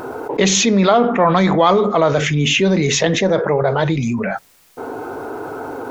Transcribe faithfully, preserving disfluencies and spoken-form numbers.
És similar però no igual a la definició de llicència de programari lliure.